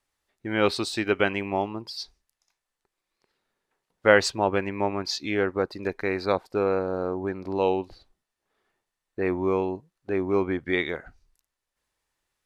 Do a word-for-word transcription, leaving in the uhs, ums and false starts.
You may also see the bending moments. Very small bending moments here, but in the case of the wind load, they will they will be bigger.